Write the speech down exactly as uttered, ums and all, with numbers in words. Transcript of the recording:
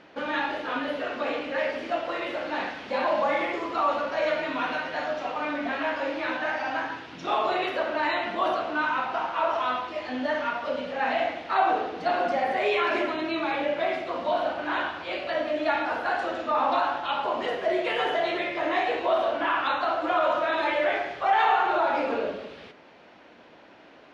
मैं आपके सामने सिर्फ वही दिख रहा है, किसी का कोई भी सपना है, या वो वर्ल्ड टूर का हो सकता है, या अपने माता पिता को चौपड़ा मिटाना, कहीं यात्रा करना, जो कोई भी सपना है वो सपना आपका अब आपके अंदर आपको दिख रहा है। अब जब जैसे ही आंखें खुलेंगी माय डियर फ्रेंड्स, तो वो सपना एक पल के लिए आपका सच हो चुका होगा। आपको किस तरीके से सेलिब्रेट करना है कि वो सपना आपका पूरा हो चुका है माय डियर फ्रेंड्स। और अब आप लोग आगे खोलो।